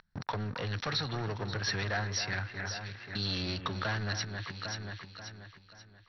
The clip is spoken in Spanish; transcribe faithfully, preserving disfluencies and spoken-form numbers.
con el esfuerzo duro, con perseverancia y con ganas, con ganas, con ganas, con ganas.